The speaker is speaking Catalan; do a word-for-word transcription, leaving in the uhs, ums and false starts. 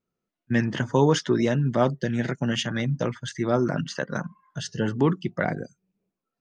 Mentre fou estudiant va obtenir reconeixement del Festival d'Amsterdam, Estrasburg i Praga.